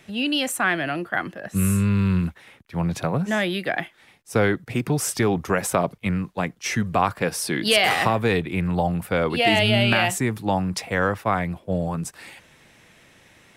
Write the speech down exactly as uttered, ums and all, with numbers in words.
uni assignment on Krampus. Mm. Do you want to tell us? No, you go. So people still dress up in like Chewbacca suits yeah. covered in long fur with yeah, these yeah, massive, yeah. long, terrifying horns.